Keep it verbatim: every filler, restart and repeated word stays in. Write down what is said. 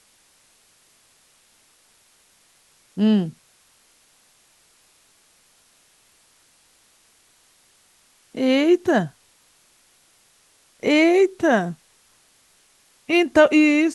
Hum. Eita, eita. Então, isso.